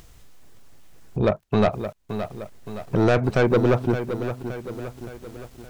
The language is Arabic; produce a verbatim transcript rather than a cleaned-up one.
لا لا لا لا لا اللاعب بتاعك ده بيلعب في